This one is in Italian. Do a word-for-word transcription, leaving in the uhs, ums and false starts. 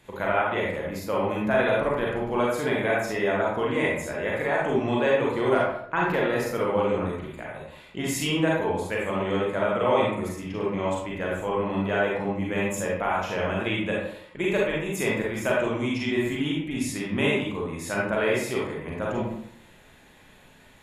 Calabria, che ha visto aumentare la propria popolazione grazie all'accoglienza e ha creato un modello che ora anche all'estero vogliono replicare. Il sindaco Stefano Iori Calabrò, in questi giorni ospite al Forum Mondiale Convivenza e Pace a Madrid. Rita Pedizzi ha intervistato Luigi De Filippis, il medico di Sant'Alessio, che è diventato un